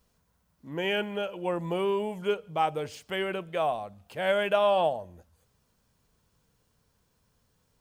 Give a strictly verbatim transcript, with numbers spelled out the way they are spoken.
Men were moved by the Spirit of God, carried on.